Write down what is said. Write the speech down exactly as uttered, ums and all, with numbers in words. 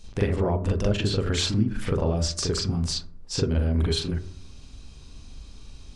They've robbed the Duchess of her sleep for the last six months, said Madame Goesler.